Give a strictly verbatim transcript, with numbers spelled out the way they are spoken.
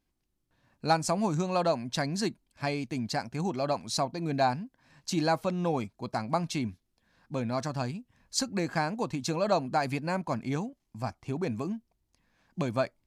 Làn sóng hồi hương lao động tránh dịch hay tình trạng thiếu hụt lao động sau Tết Nguyên đán chỉ là phần nổi của tảng băng chìm, bởi nó cho thấy sức đề kháng của thị trường lao động tại Việt Nam còn yếu và thiếu bền vững. Bởi vậy,